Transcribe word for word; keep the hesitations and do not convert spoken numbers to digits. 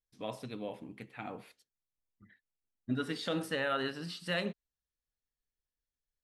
Wasser geworfen und getauft. Und das ist schon sehr, das ist sehr